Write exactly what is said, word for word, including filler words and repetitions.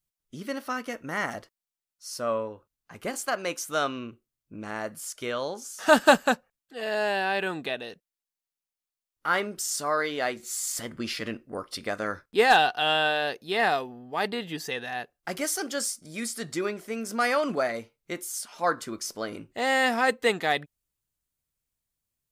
even if I get mad. So, I guess that makes them mad skills? Eh, I don't get it. I'm sorry I said we shouldn't work together. Yeah, uh, yeah, why did you say that? I guess I'm just used to doing things my own way. It's hard to explain. Eh, I think I'd...